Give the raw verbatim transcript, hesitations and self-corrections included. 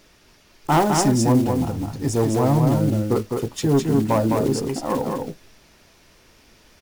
Alice in Wonderland is a well-known book for children by Lewis Carroll.